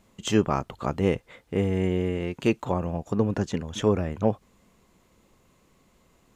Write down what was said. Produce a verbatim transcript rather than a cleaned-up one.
YouTuber とかで、えー、結構あの子供たちの将来の